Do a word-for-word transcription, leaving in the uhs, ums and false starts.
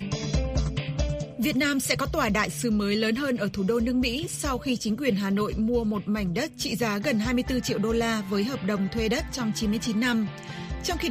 Việt Nam sẽ có tòa đại sứ mới lớn hơn ở thủ đô nước Mỹ sau khi chính quyền Hà Nội mua một mảnh đất trị giá gần hai mươi tư triệu đô la với hợp đồng thuê đất trong chín mươi chín năm. Trong khi